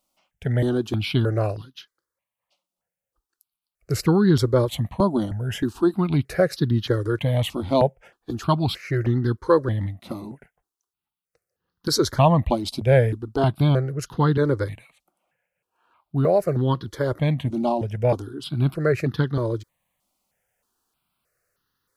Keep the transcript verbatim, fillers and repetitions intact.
to manage and share knowledge. The story is about some programmers who frequently texted each other to ask for help in troubleshooting their programming code. This is commonplace today, but back then it was quite innovative. We often want to tap into the knowledge of others, and information technology